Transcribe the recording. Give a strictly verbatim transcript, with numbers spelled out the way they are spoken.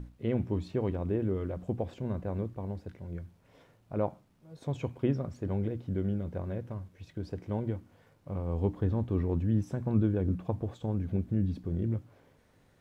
Et on peut aussi regarder le, la proportion d'internautes parlant cette langue. Alors, sans surprise, c'est l'anglais qui domine Internet, hein, puisque cette langue euh, représente aujourd'hui cinquante-deux virgule trois pour cent du contenu disponible.